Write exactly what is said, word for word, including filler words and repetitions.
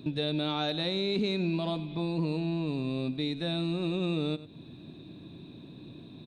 دم عليهم ربهم بذنب